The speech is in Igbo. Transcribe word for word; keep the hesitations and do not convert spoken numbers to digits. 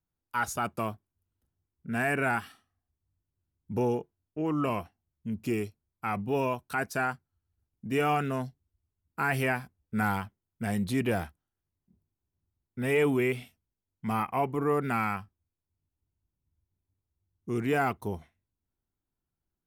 asatọ naira bụ ụlọ nke abụọ kacha dị ọnụ ahịa na Naịjirịa na-ewe ma ọ bụrụ na Oriakụ